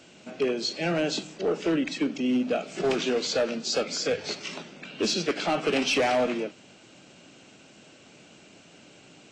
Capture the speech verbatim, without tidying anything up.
is N R S four thirty-two B point four oh seven sub six. This is the confidentiality of